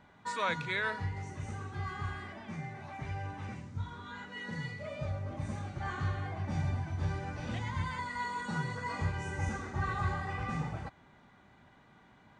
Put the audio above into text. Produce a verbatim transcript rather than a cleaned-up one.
Looks like here.